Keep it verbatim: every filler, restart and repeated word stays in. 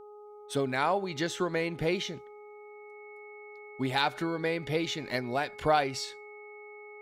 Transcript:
So now we just remain patient. We have to remain patient and let price